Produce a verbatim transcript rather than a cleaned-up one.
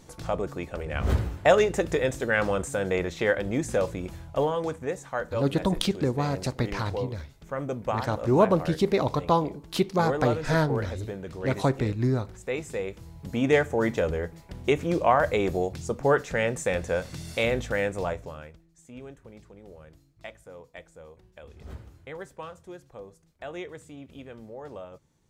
It's publicly coming out. Elliott took to Instagram on Sunday to share a new selfie along with this heartfelt message to his fans, from the bottom of my heart. หรือว่าบางทีคิดไม่ออกก็ต้องคิดว่าไปห้างไหนแล้วค่อยไปเลือก Stay safe, be there for each other. If you are able, support Trans Santa and Trans Lifeline. See you in twenty twenty-one. X O X O Elliott. In response to his post, Elliott received even more love